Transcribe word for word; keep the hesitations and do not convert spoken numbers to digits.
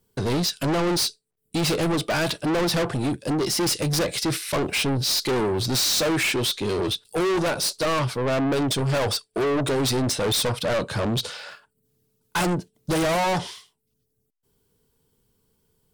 these, and no one's, you think everyone's bad and no one's helping you, and it's these executive function skills, the social skills, all that stuff around mental health all goes into those soft outcomes, and they are